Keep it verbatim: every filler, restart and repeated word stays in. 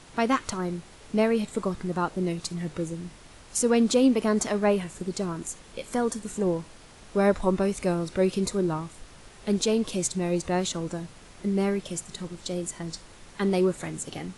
By that time, Mary had forgotten about the note in her bosom, so when Jane began to array her for the dance, it fell to the floor, whereupon both girls broke into a laugh, and Jane kissed Mary's bare shoulder, and Mary kissed the top of Jane's head, and they were friends again.